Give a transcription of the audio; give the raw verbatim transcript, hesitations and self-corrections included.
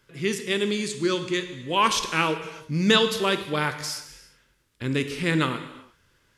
His enemies will get washed out, melt like wax, and they cannot